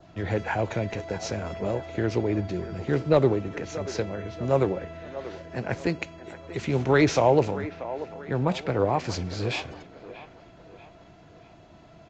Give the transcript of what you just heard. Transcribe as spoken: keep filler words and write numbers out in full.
In your head, how can I get that sound? Well, here's a way to do it. And here's another way to get something similar. Here's another way. And I think if you embrace all of them, you're much better off as a musician.